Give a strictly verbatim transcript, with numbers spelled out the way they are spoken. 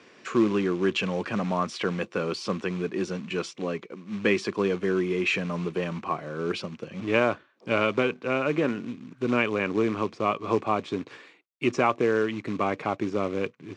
truly original kind of monster mythos, something that isn't just like basically a variation on the vampire or something. Yeah. Uh, but uh, again, The Nightland, William Hope, Hope Hodgson, it's out there. You can buy copies of it.